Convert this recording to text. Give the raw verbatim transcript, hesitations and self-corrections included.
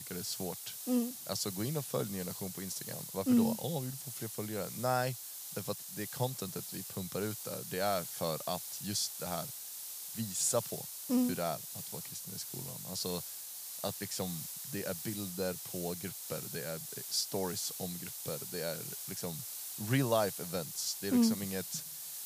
tycker det är svårt. Mm. Alltså gå in och följ Ny Generation på Instagram. Varför mm. då? Åh, oh, vi vill få fler följare. Nej, därför att det contentet vi pumpar ut där, det är för att just det här visa på mm. hur det är att vara kristen i skolan. Alltså att liksom det är bilder på grupper, det är stories om grupper, det är liksom real life events. Det är liksom mm. inget